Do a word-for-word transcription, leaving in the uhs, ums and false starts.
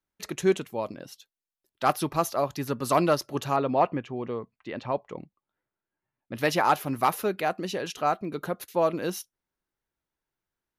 getötet worden ist. Dazu passt auch diese besonders brutale Mordmethode, die Enthauptung. Mit welcher Art von Waffe Gerd Michael Straten geköpft worden ist,